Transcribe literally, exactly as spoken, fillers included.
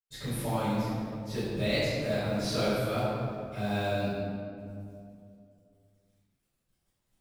confined to the bed uh, and the sofa. Um,